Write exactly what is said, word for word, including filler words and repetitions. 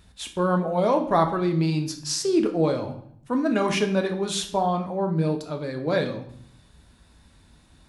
Sperm oil properly means seed oil, from the notion that it was spawn or milt of a whale.